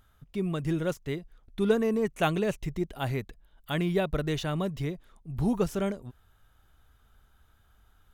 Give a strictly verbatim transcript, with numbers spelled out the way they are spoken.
सिक्कीममधील रस्ते तुलनेने चांगल्या स्थितीत आहेत आणि या प्रदेशामध्ये भूघसरण